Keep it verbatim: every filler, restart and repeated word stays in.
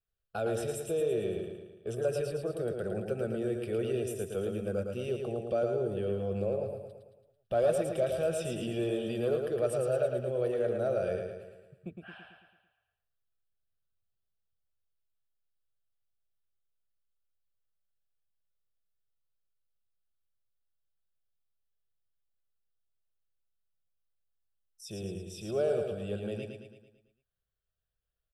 A veces este, es gracioso porque me preguntan a mí de que, oye, este, ¿te doy el dinero a ti o cómo pago? Y yo, no, pagas en cajas y, y del dinero que vas a dar a mí no me va a llegar nada, ¿eh? Sí, sí, bueno, pues y el médico.